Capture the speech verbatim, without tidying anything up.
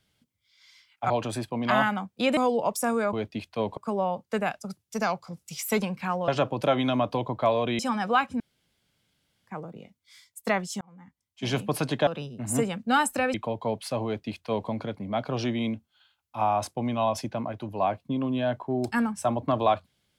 A hol, čo si spomínala? Áno. Jeden holu obsahuje týchto... okolo, teda, teda okolo tých sedem kalórií. Každá potravina má toľko kalórií. Straviteľné vlákniny, kalórie. Straviteľné. Čiže v podstate... Kalórií, uh-huh. sedem. No a straviteľné... Koľko obsahuje týchto konkrétnych makroživín a spomínala si tam aj tú vlákninu nejakú. Áno. Samotná vláknina.